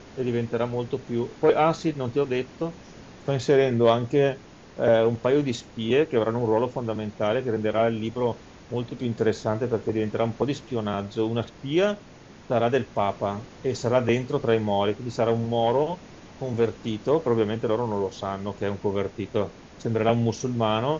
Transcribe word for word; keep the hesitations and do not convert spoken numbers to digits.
e diventerà molto più. Poi, ah sì, non ti ho detto, sto inserendo anche eh, un paio di spie che avranno un ruolo fondamentale, che renderà il libro molto più interessante, perché diventerà un po' di spionaggio. Una spia sarà del Papa e sarà dentro tra i Mori, quindi sarà un Moro convertito, però ovviamente loro non lo sanno che è un convertito, sembrerà un musulmano